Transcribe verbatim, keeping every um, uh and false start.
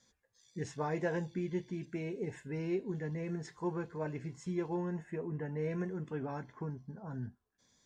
Des Weiteren bietet die B F W-Unternehmensgruppe Qualifizierungen für Unternehmen und Privatkunden an.